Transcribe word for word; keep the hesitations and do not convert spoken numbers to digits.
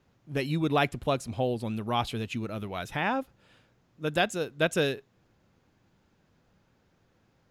that you would like to plug some holes on the roster that you would otherwise have, that that's a that's a